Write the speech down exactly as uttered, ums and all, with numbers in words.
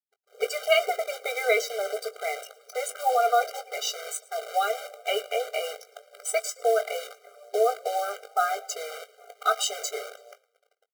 If you can't get the configuration label to print, please call one of our technicians at one eight eight eight, six four eight, four four five two, option two.